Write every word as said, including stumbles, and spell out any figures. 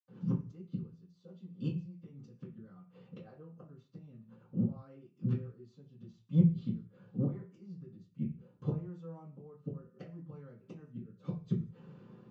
ridiculous. It's such an easy thing to figure out, and I don't understand why there is such a dispute here. Where is the dispute? Players are on board for it. Every player I've interviewed or talked to